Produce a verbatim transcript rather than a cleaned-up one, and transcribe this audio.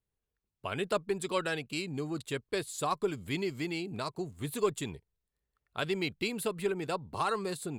పని తప్పించుకోడానికి నువ్వు చెప్పే సాకులు విని విని నాకు విసుగొచ్చింది, అది మీ టీం సభ్యుల మీద భారం వేస్తుంది.